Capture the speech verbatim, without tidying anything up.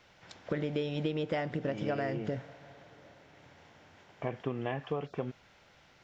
quelli dei, dei miei tempi praticamente. E Cartoon Network